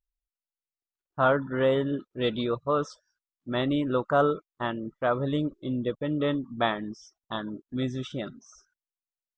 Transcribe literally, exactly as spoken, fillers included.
Third Rail Radio hosts many local and traveling independent bands and musicians.